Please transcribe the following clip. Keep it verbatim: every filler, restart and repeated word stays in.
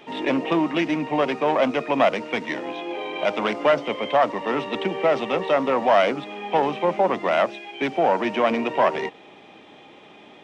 include leading political and diplomatic figures. At the request of photographers, the two presidents and their wives pose for photographs before rejoining the party.